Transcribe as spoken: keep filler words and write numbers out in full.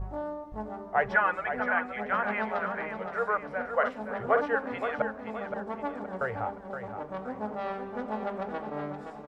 All right, John, let me come back to you. John Hamlin on Facebook. Drew Burke, that question for you. What's your opinion about, opinion about, opinion about very hot, very hot, very hot.